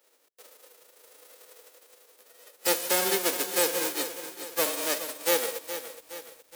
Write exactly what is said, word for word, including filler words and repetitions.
His family were descended from next era.